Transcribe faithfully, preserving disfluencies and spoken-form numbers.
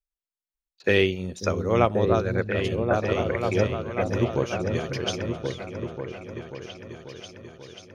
Se instauró la moda de representar la región en grupos de ocho estrellas.